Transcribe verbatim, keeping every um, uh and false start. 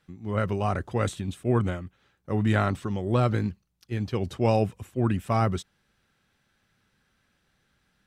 We'll have a lot of questions for them. That will be on from eleven until twelve forty-five.